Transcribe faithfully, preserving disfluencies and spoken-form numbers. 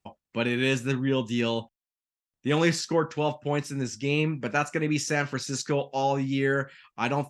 but it is the real deal. They only scored twelve points in this game, but that's going to be San Francisco all year. I don't